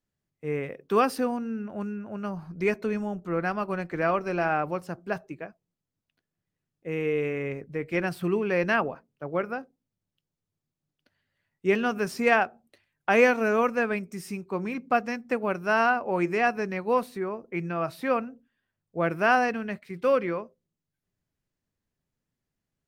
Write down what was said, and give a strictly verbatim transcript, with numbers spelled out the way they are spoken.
Eh, tú hace un, un, unos días tuvimos un programa con el creador de las bolsas plásticas, eh, de que eran solubles en agua, ¿te acuerdas? Y él nos decía, hay alrededor de veinticinco mil patentes guardadas o ideas de negocio e innovación guardadas en un escritorio